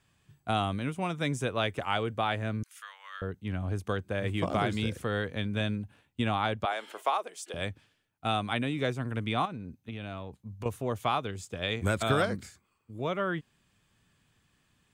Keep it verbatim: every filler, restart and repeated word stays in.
Um, and it was one of the things that like I would buy him for, you know, his birthday. He would buy me Day. for, and then, you know, I would buy him for Father's Day. Um, I know you guys aren't going to be on, you know, before Father's Day. That's um, correct. What are